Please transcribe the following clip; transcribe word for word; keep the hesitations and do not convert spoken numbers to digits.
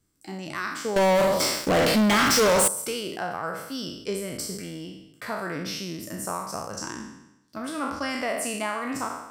And the actual, like, natural state of our feet isn't to be covered in shoes and socks all the time. So I'm just going to plant that seed. Now we're going to talk